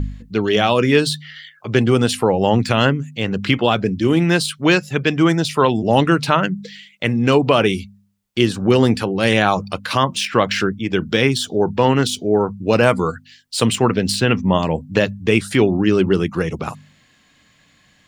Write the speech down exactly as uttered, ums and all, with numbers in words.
The reality is, I've been doing this for a long time, and the people I've been doing this with have been doing this for a longer time, and nobody is willing to lay out a comp structure, either base or bonus or whatever, some sort of incentive model that they feel really, really great about.